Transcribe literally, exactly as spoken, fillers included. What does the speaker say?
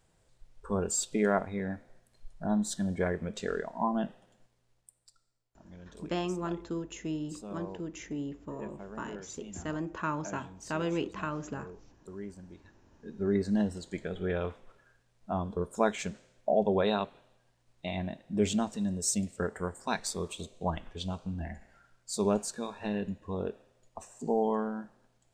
put a sphere out here. I'm just going to drag the material on it. I'm going to delete Bang one, two, three, so one, two, three, four, five, six, seven tiles lah. Seven red tiles lah. The reason be the reason is is because we have um, the reflection all the way up, and there's nothing in the scene for it to reflect, so it's just blank. There's nothing there. So let's go ahead and put a floor